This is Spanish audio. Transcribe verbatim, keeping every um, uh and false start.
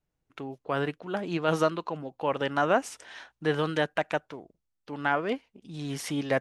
tu cuadrícula y vas dando como coordenadas de dónde ataca tu, tu nave y si le